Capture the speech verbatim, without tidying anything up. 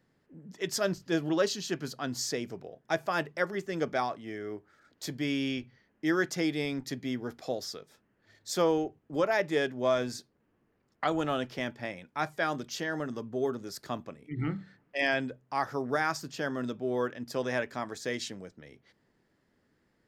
it's un, the relationship is unsavable. I find everything about you to be irritating, to be repulsive. So what I did was I went on a campaign. I found the chairman of the board of this company, mm-hmm. and I harassed the chairman of the board until they had a conversation with me.